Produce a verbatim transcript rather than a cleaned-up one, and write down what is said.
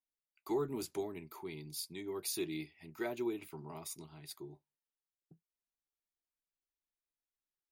Gordon was born in Queens, New York City and graduated from Roslyn High School.